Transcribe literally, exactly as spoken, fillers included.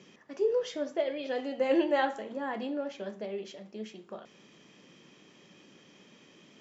I didn't know she was that rich until then then I was like ya I didn't know she was that rich until she got